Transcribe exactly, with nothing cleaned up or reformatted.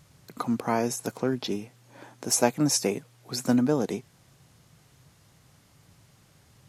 comprised the clergy; the second estate was the nobility.